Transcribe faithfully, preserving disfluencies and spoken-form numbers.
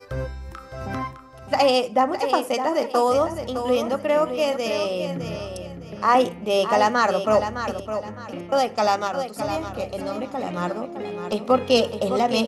Eh, da muchas eh, facetas de todos, facetas de incluyendo todos, creo que de, de, ay, de Calamardo, de pero, Calamardo, pero, de Calamardo, ¿tú sabías que el nombre Calamardo es porque es la,